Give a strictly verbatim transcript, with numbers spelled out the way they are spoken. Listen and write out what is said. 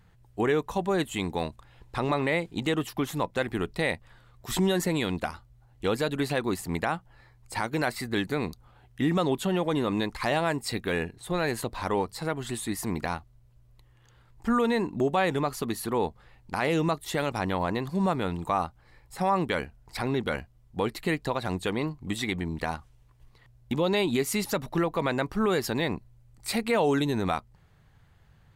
올해의 커버의 주인공 박막래의 이대로 죽을 순 없다를 비롯해 구십 년생이 온다, 여자 둘이 살고 있습니다, 작은 아씨들 등 일만 오천여 권이 넘는 다양한 책을 손안에서 바로 찾아보실 수 있습니다. 플로는 모바일 음악 서비스로 나의 음악 취향을 반영하는 홈화면과 상황별, 장르별, 멀티 캐릭터가 장점인 뮤직 앱입니다. 이번에 예스 이십사 북클럽과 만난 플로에서는 책에 어울리는 음악,